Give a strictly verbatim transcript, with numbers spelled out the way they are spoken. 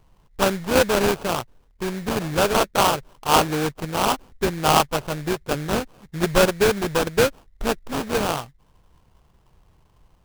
संजय दवे सां तुंहिंजी लगातार आलोचना ते नापसंदी कन निबड़दे निबड़दे थकी विया।